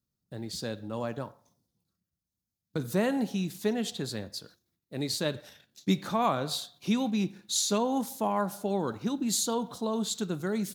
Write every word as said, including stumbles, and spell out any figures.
And he said, no, I don't. But then he finished his answer, and he said, because he will be so far forward, he'll be so close to the very